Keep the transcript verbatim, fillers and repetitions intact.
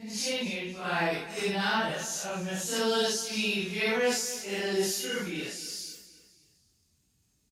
continued by Gnatus of Bacillus T. virus illustrious.